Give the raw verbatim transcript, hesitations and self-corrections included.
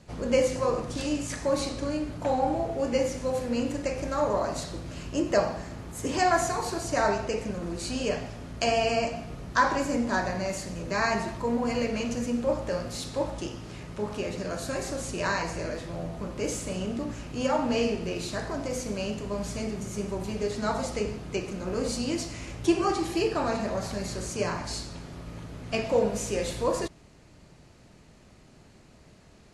o que se constitui como o desenvolvimento tecnológico. Então, relação social e tecnologia é apresentada nessa unidade como elementos importantes. Por quê? Porque as relações sociais elas vão acontecendo e ao meio deste acontecimento vão sendo desenvolvidas novas te tecnologias que modificam as relações sociais. É como se as forças